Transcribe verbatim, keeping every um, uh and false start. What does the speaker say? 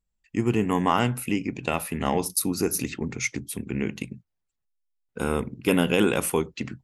über den normalen Pflegebedarf hinaus zusätzlich Unterstützung benötigen. Äh, generell erfolgt die